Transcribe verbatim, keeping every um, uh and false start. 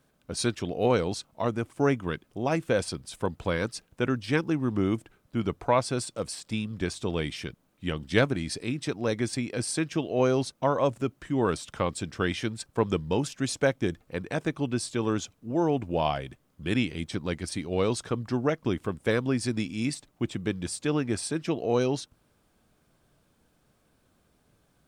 Essential oils are the fragrant life essence from plants that are gently removed through the process of steam distillation. Youngevity's Ancient Legacy essential oils are of the purest concentrations from the most respected and ethical distillers worldwide. Many Ancient Legacy oils come directly from families in the East which have been distilling essential oils